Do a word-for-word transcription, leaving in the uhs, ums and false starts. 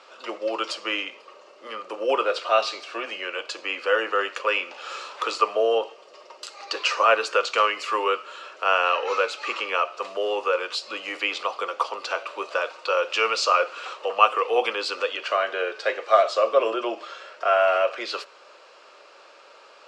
your water to be, you know, the water that's passing through the unit to be very, very clean, because the more detritus that's going through it uh, or that's picking up, the more that it's the U V is not going to contact with that uh, germicide or microorganism that you're trying to take apart. So I've got a little uh, piece of